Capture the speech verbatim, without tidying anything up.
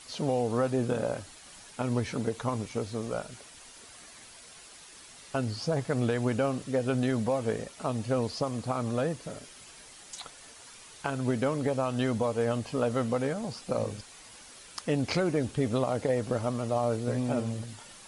It's already there, and we should be conscious of that. And secondly, we don't get a new body until sometime later. And we don't get our new body until everybody else does, including people like Abraham and Isaac mm. and